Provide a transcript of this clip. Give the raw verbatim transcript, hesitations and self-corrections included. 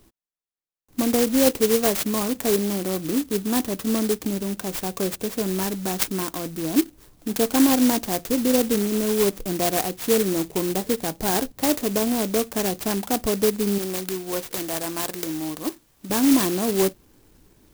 Mondo idhi e Two Rivers Mall ka in Nairobi, idh matatu mondikni Runka Sacco e stesen mar bas ma O D M. Mtoka mar matatu biro dhi nyime wuoth e ndara achielno kuom dakika apar, kaeto bang'e odok karacham kapod odhi nyime gi wuoth e ndara mar Limuru. Bang' mano, wuoth